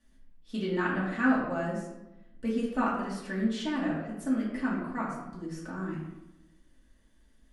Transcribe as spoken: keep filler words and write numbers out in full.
He did not know how it was, but he thought that a strange shadow had suddenly come across the blue sky.